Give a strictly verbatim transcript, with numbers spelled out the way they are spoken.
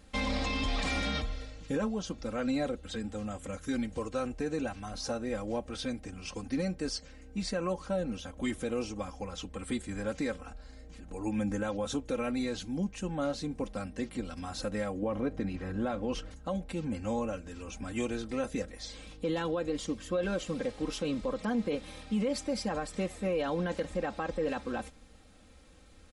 El agua subterránea representa una fracción importante de la masa de agua presente en los continentes y se aloja en los acuíferos bajo la superficie de la Tierra. El volumen del agua subterránea es mucho más importante que la masa de agua retenida en lagos, aunque menor al de los mayores glaciares. El agua del subsuelo es un recurso importante y de este se abastece a una tercera parte de la población